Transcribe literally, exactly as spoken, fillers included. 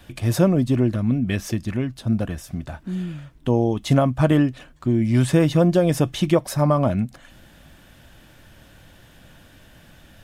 개선 의지를 담은 메시지를 전달했습니다. 음. 또 지난 팔 일 그 유세 현장에서 피격 사망한